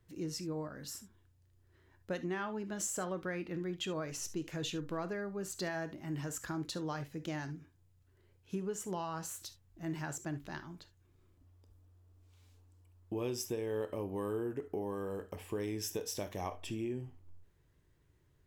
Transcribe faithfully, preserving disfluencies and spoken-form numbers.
is yours. But now we must celebrate and rejoice because your brother was dead and has come to life again. He was lost and has been found. Was there a word or a phrase that stuck out to you?